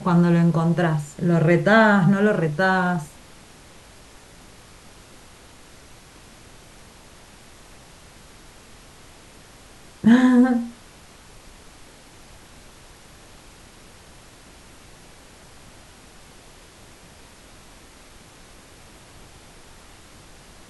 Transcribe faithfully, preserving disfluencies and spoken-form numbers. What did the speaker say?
cuando lo encontrás? ¿Lo retás, no lo retás?